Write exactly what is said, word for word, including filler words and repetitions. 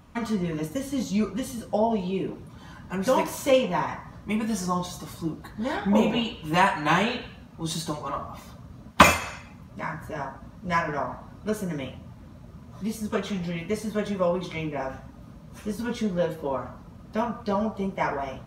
To do this. This is you. This is all you. I'm Don't thinking, say that. Maybe this is all just a fluke. No. Maybe that night was just a one-off. Not so. Not at all. Listen to me. This is what you dream. This is what you've always dreamed of. This is what you live for. Don't don't think that way.